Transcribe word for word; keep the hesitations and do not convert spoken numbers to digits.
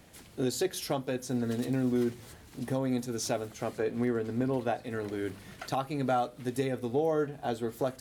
the six trumpets and then an interlude going into the seventh trumpet, and we were in the middle of that interlude, talking about the day of the Lord as reflected